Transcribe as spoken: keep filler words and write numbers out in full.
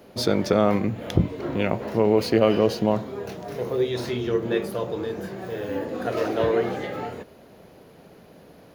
And um, you know, we'll, we'll see how it goes tomorrow. How do you see your next opponent, uh, Conor Norrie?